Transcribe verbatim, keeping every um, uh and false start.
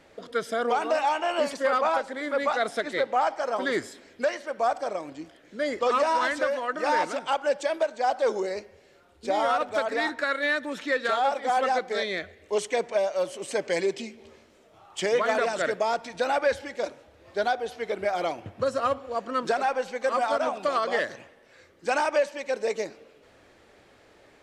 मुख्तसर होगा, इस पे आप तकरीर नहीं कर सकते। इस पे बात कर रहा हूँ प्लीज, नहीं इस पे बात कर रहा हूँ जी। नहीं तो यहाँ से अपने चैम्बर जाते हुए चार तकरीर कर रहे हैं तो उसकी इजाजत इस वक्त नहीं है, उसके उससे पहले थी, छह गाड़ियां उसके बाद थी। जनाब स्पीकर, जनाब स्पीकर मैं आ रहा हूँ, बस आप अपना जनाब स्पीकर मैं आ रहा हूँ। जनाब स्पीकर देखें,